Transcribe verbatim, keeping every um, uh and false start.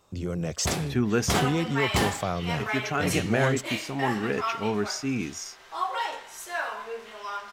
your next team. To listen. Create your profile now. If you're trying to get married to someone rich overseas,